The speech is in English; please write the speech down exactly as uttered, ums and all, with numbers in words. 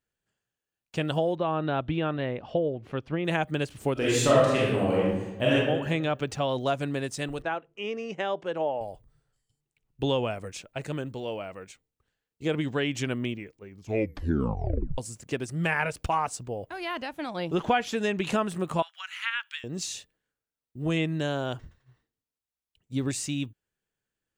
can hold on, uh, be on a hold for three and a half minutes before they, they start to get annoyed, and they won't hang up until eleven minutes in without any help at all. Below average. I come in below average. You got to be raging immediately. This whole is to get as mad as possible. Oh, yeah, definitely. The question then becomes, McCall, what happens when uh, you receive